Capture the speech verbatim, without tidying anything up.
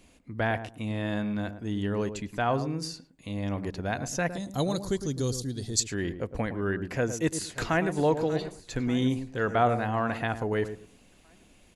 back in the early two thousands, and I'll get to that in a second. I want to quickly go through the history of Point Brewery because it's kind of local to me. They're about an hour and a half away